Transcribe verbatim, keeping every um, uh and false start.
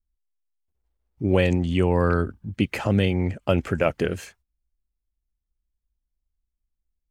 when you're becoming unproductive?